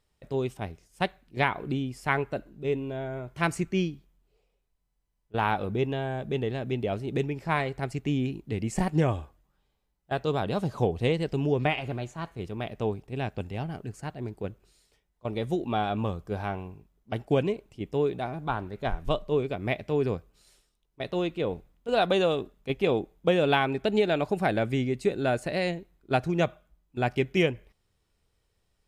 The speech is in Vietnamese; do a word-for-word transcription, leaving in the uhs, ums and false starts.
tôi phải xách gạo đi sang tận bên uh, Tham City, là ở bên uh, bên đấy là bên đéo gì, bên Minh Khai, Tham City ấy, để đi sát nhờ. À, tôi bảo đéo phải khổ thế, thế tôi mua mẹ cái máy sát về cho mẹ tôi. Thế là tuần đéo nào cũng được sát anh bánh cuốn. Còn cái vụ mà mở cửa hàng bánh cuốn ấy thì tôi đã bàn với cả vợ tôi với cả mẹ tôi rồi. Mẹ tôi kiểu, tức là bây giờ cái kiểu bây giờ làm thì tất nhiên là nó không phải là vì cái chuyện là sẽ là thu nhập, là kiếm tiền.